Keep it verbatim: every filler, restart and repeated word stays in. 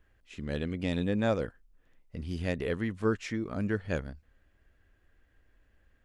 She met him again in another, and he had every virtue under heaven.